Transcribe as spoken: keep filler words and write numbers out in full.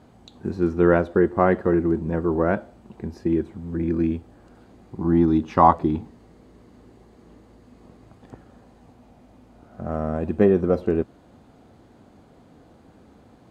This is the Raspberry Pi coated with Never Wet. You can see it's really, really chalky. Uh, I debated the best way to